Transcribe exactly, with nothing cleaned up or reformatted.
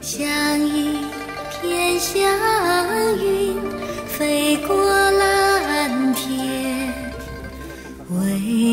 像一片祥云飞过蓝天，为